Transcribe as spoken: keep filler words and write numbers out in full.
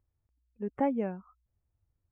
Le tailleur.